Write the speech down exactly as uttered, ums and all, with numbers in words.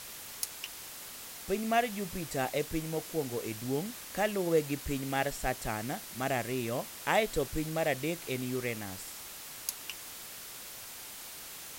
Piny mar Jupiter e piny mokwongo e duong' kaluwe gi piny mar Saturn mar ariyo, aeto piny mar adek en Uranus.